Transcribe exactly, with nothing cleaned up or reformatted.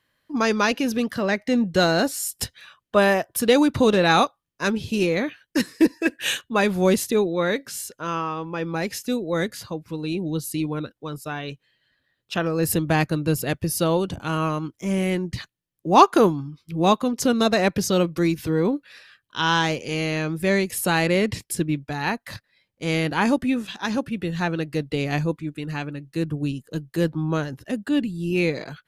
My mic has been collecting dust, but today we pulled it out. I'm here. My voice still works. Um, my mic still works. Hopefully, we'll see when once I try to listen back on this episode. Um, and welcome, welcome to another episode of Breathe Through. I am very excited to be back, and I hope you've. I hope you've been having a good day. I hope you've been having a good week, a good month, a good year.